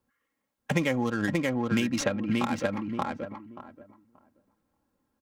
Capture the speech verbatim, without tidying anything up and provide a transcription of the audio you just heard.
I think I ordered. I think I ordered maybe seventy, maybe seventy-five.